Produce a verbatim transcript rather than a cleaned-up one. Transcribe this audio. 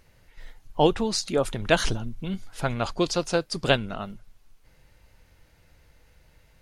Autos, die auf dem Dach landen, fangen nach kurzer Zeit zu brennen an.